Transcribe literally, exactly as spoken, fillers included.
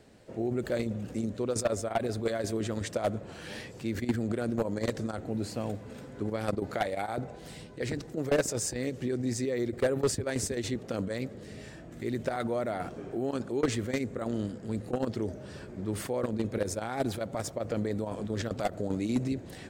Pública em, em todas as áreas. Goiás hoje é um estado que vive um grande momento na condução do governador Caiado, e a gente conversa sempre. Eu dizia a ele, quero você lá em Sergipe também. Ele está agora, hoje vem para um, um encontro do Fórum de Empresários, vai participar também de um, de um jantar com o L I D E.